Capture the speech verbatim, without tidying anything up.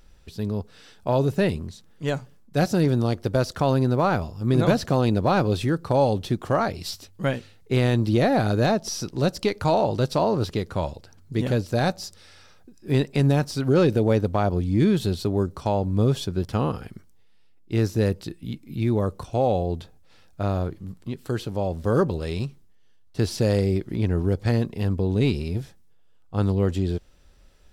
single, all the things. Yeah. That's not even like the best calling in the Bible. I mean, no. the best calling in the Bible is you're called to Christ. Right. And yeah, that's, let's get called. Let's all of us get called because yeah. that's, and that's really the way the Bible uses the word call most of the time, is that you are called, uh, first of all, verbally to say, you know, repent and believe on the Lord Jesus.